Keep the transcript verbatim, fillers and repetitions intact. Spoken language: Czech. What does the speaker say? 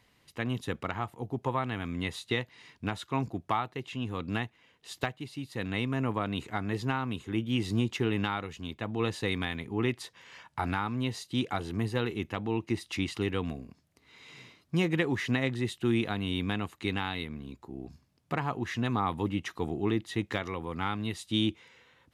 Stanice Praha v okupovaném městě na sklonku pátečního dne statisíce nejmenovaných a neznámých lidí zničili nárožní tabule se jmény ulic a náměstí a zmizely i tabulky s čísly domů. Někde už neexistují ani jmenovky nájemníků. Praha už nemá Vodičkovu ulici, Karlovo náměstí,